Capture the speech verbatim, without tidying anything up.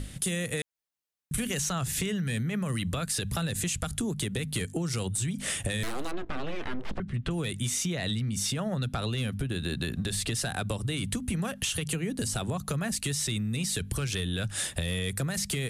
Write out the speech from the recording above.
que... Euh Le plus récent film, Memory Box, prend l'affiche partout au Québec aujourd'hui. Euh, on en a parlé un petit peu plus tôt euh, ici à l'émission. On a parlé un peu de, de, de, de ce que ça abordait et tout. Puis moi, je serais curieux de savoir comment est-ce que c'est né ce projet-là. Euh, comment est-ce que